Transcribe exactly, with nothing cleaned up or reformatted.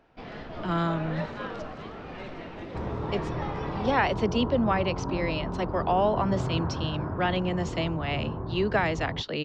Um, it's, yeah, it's a deep and wide experience. Like, we're all on the same team, running in the same way. You guys actually